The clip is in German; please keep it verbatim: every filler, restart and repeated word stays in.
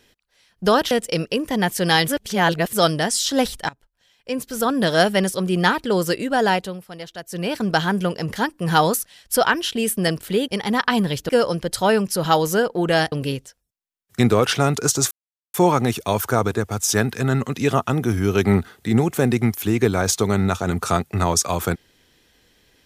Deutschland im internationalen Sozialgeschäft besonders schlecht ab. Insbesondere, wenn es um die nahtlose Überleitung von der stationären Behandlung im Krankenhaus zur anschließenden Pflege in einer Einrichtung und Betreuung zu Hause oder geht. In Deutschland ist es vorrangig Aufgabe der PatientInnen und ihrer Angehörigen, die notwendigen Pflegeleistungen nach einem Krankenhausaufenthalt